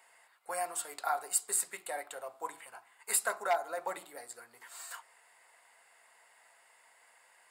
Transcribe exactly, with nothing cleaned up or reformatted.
कोयानोसाइट are the specific character of Porifera यस्ता कुराहरूलाई बढी रिभाइज गर्ने